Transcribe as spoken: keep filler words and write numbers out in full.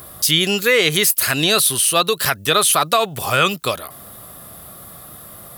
ଚୀନରେ ଏହି ସ୍ଥାନୀୟ ସୁସ୍ୱାଦୁ ଖାଦ୍ୟର ସ୍ୱାଦ ଭୟଙ୍କର।